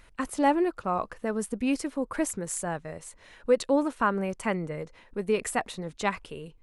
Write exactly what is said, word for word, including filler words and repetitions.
At eleven o'clock there was the beautiful Christmas service, which all the family attended, with the exception of Jackie.